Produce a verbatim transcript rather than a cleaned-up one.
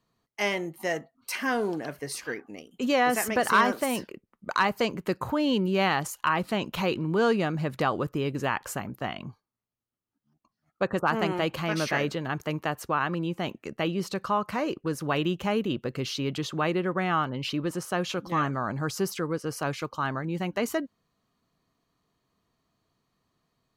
and the tone of the scrutiny. Yes, but sense? I think I think the Queen, yes. I think Kate and William have dealt with the exact same thing. Because I think mm, they came of true. age, and I think that's why. I mean, you think they used to call Kate was Waity Katie because she had just waited around, and she was a social climber, yeah. and her sister was a social climber. And you think they said